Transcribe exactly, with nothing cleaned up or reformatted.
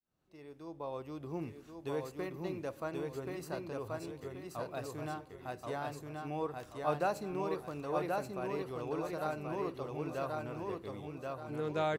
تیرېدو باوجود هم د ویکسپینټنګ د فن ژوندي ساتلو او اسونه هاتیان مور او داسې نورې خوندورې فنپارې جوړولو سره نورو ته هم دا هنر